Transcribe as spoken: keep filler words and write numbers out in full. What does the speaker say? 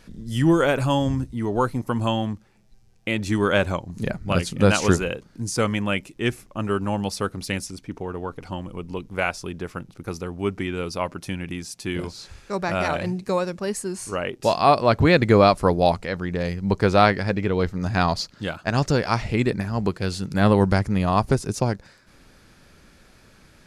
You were at home, you were working from home, and you were at home. Yeah, like, that's, and that's that true. was it. And so, I mean, like, if under normal circumstances people were to work at home, it would look vastly different because there would be those opportunities to yes. go back uh, out and go other places. Right. Well, I, like, we had to go out for a walk every day because I had to get away from the house. Yeah. And I'll tell you, I hate it now because now that we're back in the office, it's like